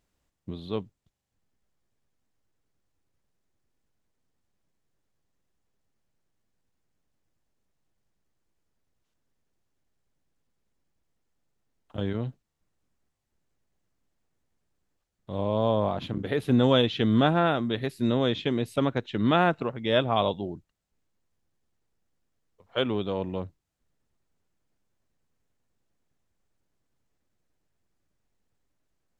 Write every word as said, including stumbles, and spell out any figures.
بالظبط. ايوه. اه، عشان بحيث ان هو يشمها، بحيث ان هو يشم السمكة تشمها تروح جايه لها على طول. طب حلو ده والله.